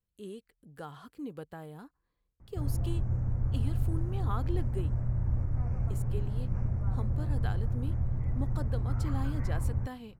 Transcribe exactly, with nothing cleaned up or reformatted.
ایک گاہک نے بتایا کہ اس کے ایئر فون میں آگ لگ گئی۔ اس کے لیے ہم پر عدالت میں مقدمہ چلایا جا سکتا ہے۔